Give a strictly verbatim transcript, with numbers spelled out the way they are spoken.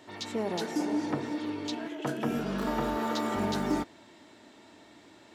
Ще раз.